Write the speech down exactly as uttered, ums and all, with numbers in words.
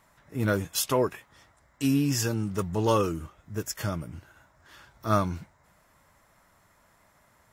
you know, start easing the blow that's coming. Um,